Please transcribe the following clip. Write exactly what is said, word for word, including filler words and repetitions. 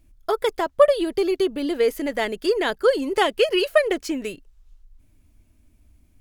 ఒక తప్పుడు utility bill వేసినదానికి నాకు ఇందాకే రిఫండ్ వచ్చింది.